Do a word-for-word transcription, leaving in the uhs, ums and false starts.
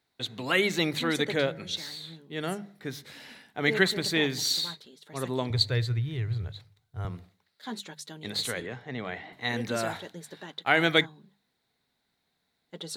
just blazing through the curtains, you know? Because, I mean, Christmas is one of the longest days of the year, isn't it? Um, Constructs don't in Australia, anyway. And uh, I remember...